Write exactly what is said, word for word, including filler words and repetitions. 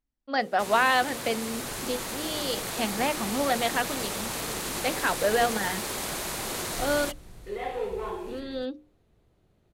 เหมือนแบบว่ามันเป็นดิสนีย์แห่งแรกของโลกเลยไหมคะคุณหญิงได้ข่าวแว่วๆมาเอออืม